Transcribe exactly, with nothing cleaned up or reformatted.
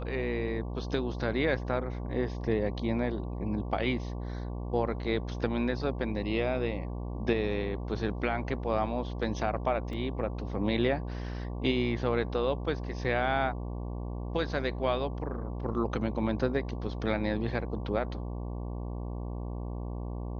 eh, pues te gustaría estar este aquí en el en el país, porque pues también de eso dependería de de pues el plan que podamos pensar para ti, para tu familia y sobre todo pues que sea pues adecuado por por lo que me comentas de que pues planeas viajar con tu gato.